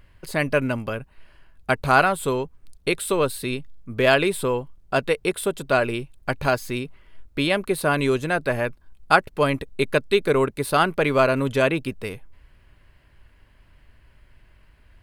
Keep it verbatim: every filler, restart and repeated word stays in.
Centre number ਅਠਾਰਾਂ ਸੌ, ਇੱਕ ਸੌ ਅੱਸੀ, ਬਿਆਲੀ ਸੌ ਅਤੇ ਇੱਕ ਸੌ ਚੁਤਾਲੀ, ਅਠਾਸੀ ਪੀ ਐੱਮ ਕਿਸਾਨ ਯੋਜਨਾ ਤਹਿਤ ਅੱਠ ਪੋਇੰਟ ਇਕੱਤੀ ਕਰੋੜ ਕਿਸਾਨ ਪਰਿਵਾਰਾਂ ਨੂੰ ਜਾਰੀ ਕੀਤੇ।